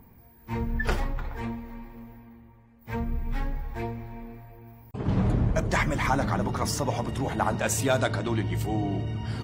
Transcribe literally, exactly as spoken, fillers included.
بتحمل حالك على بكره الصبح وبتروح لعند اسيادك هدول اللي فوق